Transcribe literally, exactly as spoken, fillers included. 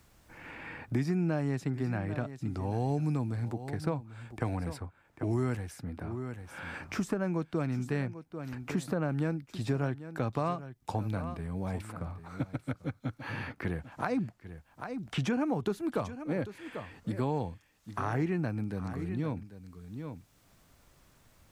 늦은 나이에 생긴 늦은 아이라 너무너무 행복해서 너무 병원에서 오열했습니다. 오열했습니다. 출산한 것도 아닌데 출산한 것도 아닌데 출산하면 기절할까봐 겁난대요, 와이프가. 그래요. 아이, 그래요. 아이, 기절하면 어떻습니까? 기절하면 네. 어떻습니까? 이거, 이거 아이를 낳는다는 아이를 거는요. 낳는다는 거는요.